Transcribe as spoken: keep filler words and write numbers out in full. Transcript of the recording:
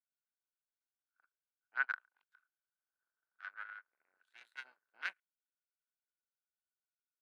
Nada. Aber Sie sind nicht